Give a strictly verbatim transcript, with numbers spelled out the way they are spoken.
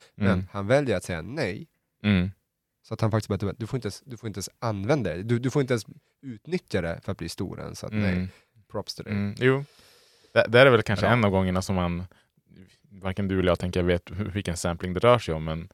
Men mm. han väljer att säga nej. Mm. Så att han faktiskt bara, du får inte ens, du får inte ens använda det. Du, du får inte ens utnyttja det för att bli stor än. Så att mm. nej, props till dig. Mm. Jo, det, det är väl kanske ja. en av gångerna som man, varken du eller jag tänker, jag vet vilken sampling det rör sig om. Men